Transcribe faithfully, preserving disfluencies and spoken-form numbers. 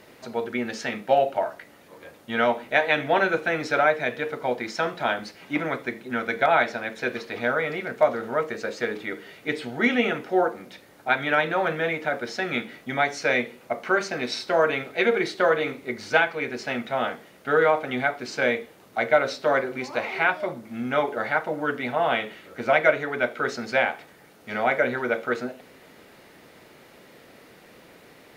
to be in the same ballpark. You know, and, and one of the things that I've had difficulty sometimes, even with the, you know, the guys, and I've said this to Harry, and even Father who wrote this, I've said it to you, it's really important. I mean, I know in many type of singing, you might say a person is starting, everybody's starting exactly at the same time. Very often you have to say, I got to start at least a half a note or half a word behind, because I got to hear where that person's at. You know, I got to hear where that person